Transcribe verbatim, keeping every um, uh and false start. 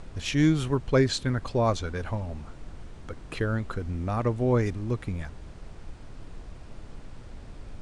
The shoes were placed in a closet at home, but Karen could not avoid looking at them.